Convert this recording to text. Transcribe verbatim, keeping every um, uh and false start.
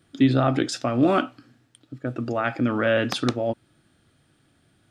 these objects if I want. I've got the black and the red sort of all